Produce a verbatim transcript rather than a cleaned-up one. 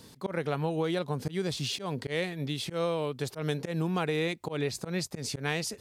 Reclamou hoy al Concello de Xixón que, dixo textualmente, non maree colestones tensionais